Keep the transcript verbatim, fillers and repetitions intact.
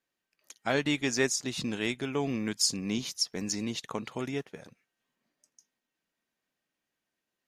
All die gesetzlichen Regelungen nützen nichts, wenn sie nicht kontrolliert werden.